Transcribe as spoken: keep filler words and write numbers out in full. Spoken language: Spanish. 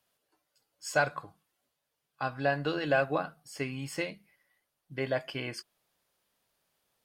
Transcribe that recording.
Zarco: hablando del agua se dice de la que es conocida.